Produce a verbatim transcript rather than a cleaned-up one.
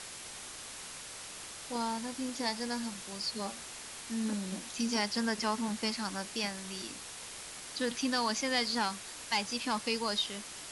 哇，那听起来真的很不错。嗯，听起来真的交通非常的便利，就听得我现在就想买机票飞过去。